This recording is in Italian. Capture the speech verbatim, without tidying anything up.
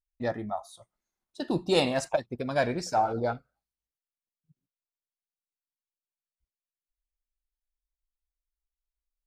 e al ribasso. Se tu tieni e aspetti che magari risalga,